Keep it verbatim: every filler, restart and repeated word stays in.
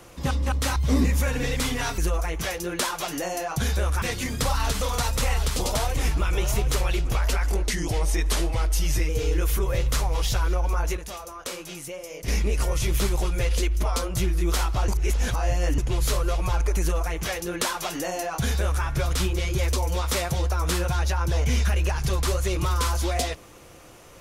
Ils veulent m'éliminer, les oreilles prennent de la valeur. Avec une balle dans la tête, boy. Ma mix c'est dans les bacs, la concurrence est traumatisée. Le flow est tranche, anormal, j'ai le talent aiguisé. Négro, j'ai voulu remettre les pendules du rap à l'Israël. Mon son normal que tes oreilles prennent de la valeur. Un rappeur guinéen comme moi faire autant verra jamais. Arigato gozaimasu, ouais.